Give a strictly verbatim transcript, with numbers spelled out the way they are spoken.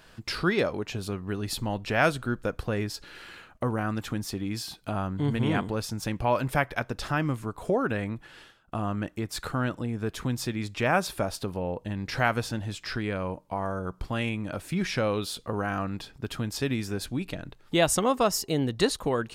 Trio, which is a really small jazz group that plays around the Twin Cities, um, mm-hmm. Minneapolis and Saint Paul. In fact, at the time of recording, um, it's currently the Twin Cities Jazz Festival, and Travis and his trio are playing a few shows around the Twin Cities this weekend. Yeah, some of us in the Discord